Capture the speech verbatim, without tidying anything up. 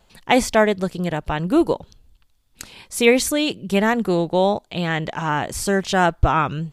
I started looking it up on Google. Seriously, get on Google and uh, search up um,